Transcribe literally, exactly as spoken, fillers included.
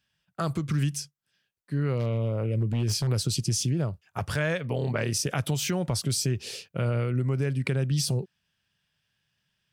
un peu plus vite que euh, la mobilisation de la société civile. Après, bon, bah, c'est attention parce que c'est euh, le modèle du cannabis. On,